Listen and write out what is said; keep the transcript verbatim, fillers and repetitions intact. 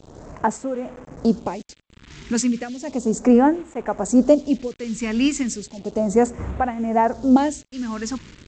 Azure y Python. Los invitamos a que se inscriban, se capaciten y potencialicen sus competencias para generar más y mejores oportunidades